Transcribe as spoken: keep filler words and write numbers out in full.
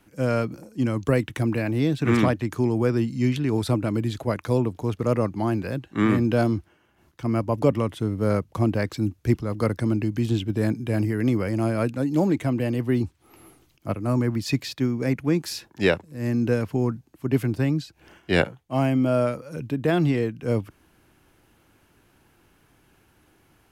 uh, you know, break to come down here, sort of mm. slightly cooler weather usually, or sometimes it is quite cold, of course, but I don't mind that. Mm. And um, come up, I've got lots of uh, contacts and people I've got to come and do business with down, down here anyway. And I, I normally come down every, I don't know, maybe six to eight weeks. Yeah. And uh, for for different things. Yeah. I'm uh, down here... Uh,